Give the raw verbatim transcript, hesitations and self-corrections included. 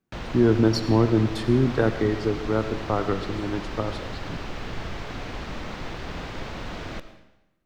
You have missed more than two decades of rapid progress in image processing.